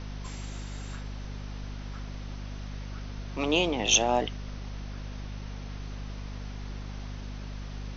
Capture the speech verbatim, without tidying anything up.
Мне не жаль.